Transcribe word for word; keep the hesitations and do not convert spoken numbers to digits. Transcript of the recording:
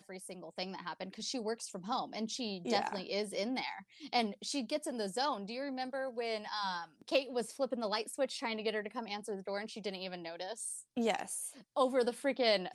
every single thing that happened because she works from home and she yeah. definitely is in there and she gets in the zone. Do you remember when um, Kate was flipping the light switch trying to get her to come answer the door and she didn't even notice? Yes. Over the freaking